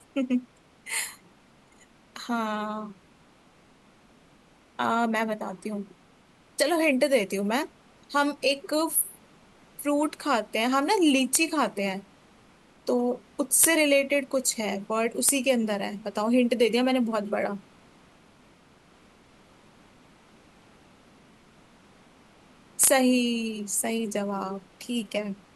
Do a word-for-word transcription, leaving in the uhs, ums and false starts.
हाँ। आ, मैं बताती हूँ। चलो हिंट देती हूँ मैं। हम एक फ्रूट खाते हैं, हम ना लीची खाते हैं। तो उससे रिलेटेड कुछ है, वर्ड उसी के अंदर है। बताओ, हिंट दे दिया मैंने बहुत बड़ा। सही, सही जवाब, ठीक है।